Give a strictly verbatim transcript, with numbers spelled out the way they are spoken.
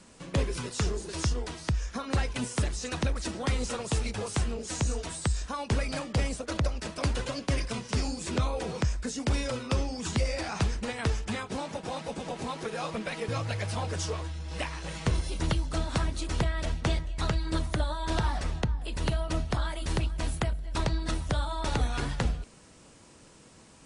Baby, it's the truth, the truth. I'm like Inception, I play with your brains, I don't sleep or snooze, snooze. I don't play no games, so don't, don't, don't, don't get it confused, no. Cause you will lose, yeah. Now, now pump, pump, pump, pump, pump it up and back it up like a Tonka truck. Dale. If you go hard, you gotta get on the floor. If you're a party freak, then step on the floor.